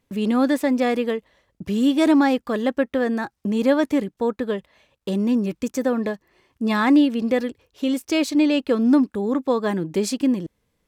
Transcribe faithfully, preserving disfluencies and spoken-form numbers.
വിനോദസഞ്ചാരികൾ ഭീകരമായി കൊല്ലപ്പെട്ടുവെന്ന നിരവധി റിപ്പോർട്ടുകൾ എന്നെ ഞെട്ടിച്ചതോണ്ട് ഞാൻ ഈ വിൻ്ററിൽ ഹിൽ സ്റ്റേഷനിലേക്കൊന്നും ടൂർ പോകാൻ ഉദ്ദേശിക്കുന്നില്ല.